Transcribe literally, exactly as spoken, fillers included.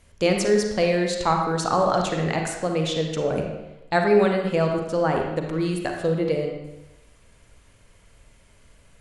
Dancers, players, talkers all uttered an exclamation of joy. Everyone inhaled with delight the breeze that floated in.